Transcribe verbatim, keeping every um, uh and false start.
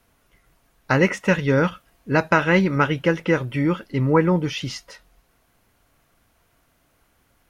À l'extérieur, l'appareil marie calcaire dur et moellons de schiste.